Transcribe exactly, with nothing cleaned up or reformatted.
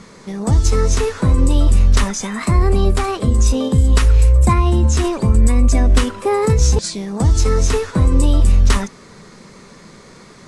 我就喜欢你，超想和你在一起，在一起我们就比个心。是我就喜欢你，超。